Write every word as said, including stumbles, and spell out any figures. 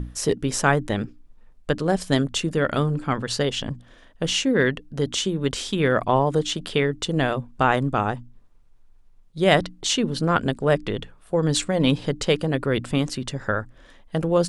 sit beside them, but left them to their own conversation, assured that she would hear all that she cared to know by and by. Yet she was not neglected, for Miss Rennie had taken a great fancy to her, and was